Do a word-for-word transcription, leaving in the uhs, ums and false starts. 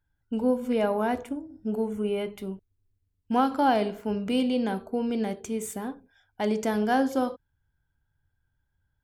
Nguvu ya watu, nguvu yetu. Mwaka wa elfu mbili na kumi na tisa alitangazwa